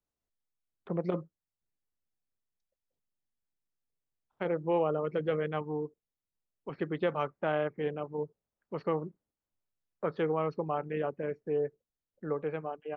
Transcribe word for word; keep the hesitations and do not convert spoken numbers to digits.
तो मतलब, अरे वो वाला मतलब जब है ना वो उसके पीछे भागता है, फिर है ना वो उसको, अक्षय कुमार उसको मारने जाता है इससे, लोटे से मारने